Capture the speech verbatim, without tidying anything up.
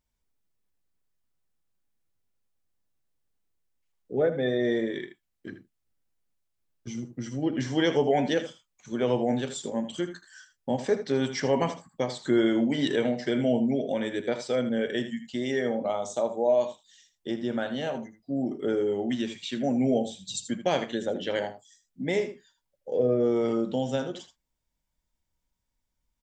Ouais, mais je, je vou- je voulais rebondir, je voulais rebondir sur un truc. En fait, euh, tu remarques parce que oui, éventuellement, nous, on est des personnes euh, éduquées, on a un savoir et des manières. Du coup, euh, oui, effectivement, nous, on ne se dispute pas avec les Algériens. Mais euh, dans un autre